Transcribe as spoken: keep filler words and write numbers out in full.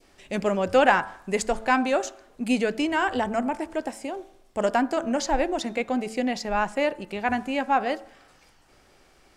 En promotora de estos cambios, guillotina las normas de explotación. Por lo tanto, no sabemos en qué condiciones se va a hacer y qué garantías va a haber.